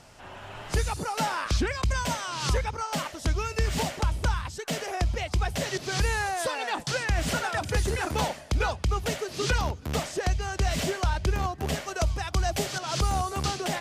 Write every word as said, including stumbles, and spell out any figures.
Chega pra lá, chega pra lá, chega pra lá, tô chegando e vou passar. Cheguei de repente, vai ser diferente. Só na minha frente, só na minha frente, meu irmão. Não, não vem com isso não. Tô chegando é de ladrão, porque quando eu pego, levo pela mão. Não mando